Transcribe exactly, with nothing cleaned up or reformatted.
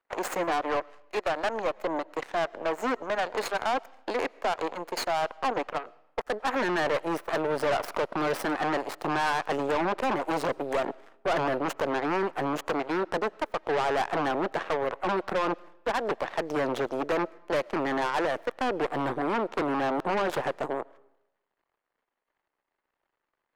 السيناريو إذا لم يتم اتخاذ مزيد من الإجراءات لإبطاء انتشار أوميكرون. وقد أعلن رئيس الوزراء سكوت موريسون أن الاجتماع اليوم كان إيجابيا، وأن المجتمعين المجتمعين قد اتفقوا على أن متحور أوميكرون يعد تحديا جديدا، لكننا على ثقة بأنه يمكننا مواجهته.